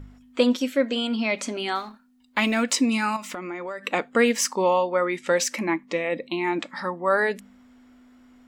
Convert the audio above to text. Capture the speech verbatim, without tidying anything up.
Thank you for being here, Tamil. I know Tamil from my work at Brave School, where we first connected, and her words